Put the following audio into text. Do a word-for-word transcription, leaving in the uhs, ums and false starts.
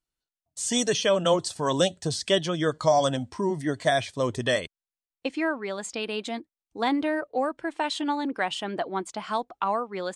See the show notes for a link to schedule your call and improve your cash flow today. If you're a real estate agent, lender, or professional in Gresham that wants to help our real estate